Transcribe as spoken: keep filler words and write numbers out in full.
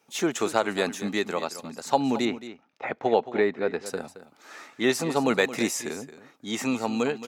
수출 조사를 위한 준비에 들어갔습니다. 선물이 대폭 업그레이드가 됐어요. 일 승 선물 매트리스, 이 승 선물